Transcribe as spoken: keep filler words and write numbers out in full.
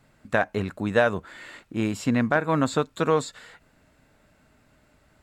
el cuidado. Y sin embargo, nosotros